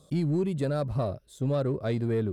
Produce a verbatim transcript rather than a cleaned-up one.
ఈ ఊరి జనాభా సుమారు ఐదు వేలు.